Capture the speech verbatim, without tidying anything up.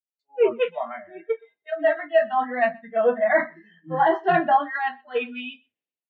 You'll never get Belgarath to go there. The last time Belgarath played me,